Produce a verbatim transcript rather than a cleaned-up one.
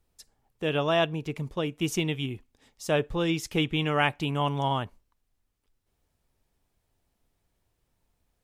that allowed me to complete this interview, so please keep interacting online.